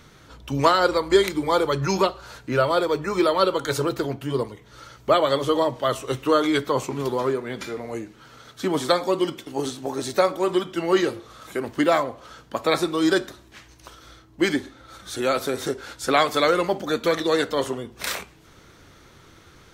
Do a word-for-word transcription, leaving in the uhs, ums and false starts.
Tu madre también, y tu madre para yuca, y la madre para yuca, y la madre para que se preste contigo también. Va, para que no se cojan paso. Estoy aquí en Estados Unidos todavía, mi gente, no me Sí, porque si estaban cogiendo el, porque si estaban cogiendo el último día, que nos piramos para estar haciendo directa. ¿Viste? Se, se, se, se, la, se la vieron más porque estoy aquí todavía en Estados Unidos.